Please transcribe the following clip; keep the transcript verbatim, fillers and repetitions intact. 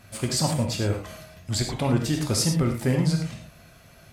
Afrique sans frontières. Nous écoutons le titre Simple Things